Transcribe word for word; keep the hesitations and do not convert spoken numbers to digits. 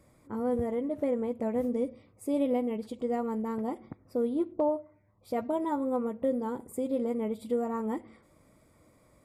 அவங்க ரெண்டு பேருமே தொடர்ந்து சீரியலில் நடிச்சுட்டு தான் வந்தாங்க. ஸோ இப்போது ஷபானா அவங்க மட்டும்தான் சீரியலில் நடிச்சுட்டு வராங்க.